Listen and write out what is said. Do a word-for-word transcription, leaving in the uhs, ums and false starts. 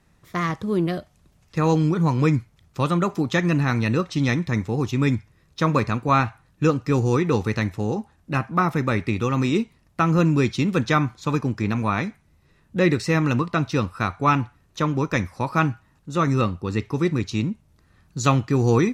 và thu hồi nợ. Theo ông Nguyễn Hoàng Minh, Phó Giám đốc phụ trách Ngân hàng Nhà nước chi nhánh Thành phố Hồ Chí Minh, trong bảy tháng qua, lượng kiều hối đổ về thành phố đạt ba phẩy bảy tỷ đô la Mỹ, tăng hơn mười chín phần trăm so với cùng kỳ năm ngoái. Đây được xem là mức tăng trưởng khả quan trong bối cảnh khó khăn do ảnh hưởng của dịch covid mười chín. Dòng kiều hối